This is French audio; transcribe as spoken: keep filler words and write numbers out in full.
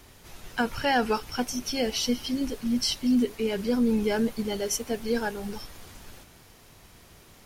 Après avoir pratiqué à Sheffield, Lichfield et à Birmingham, il alla s'établir à Londres.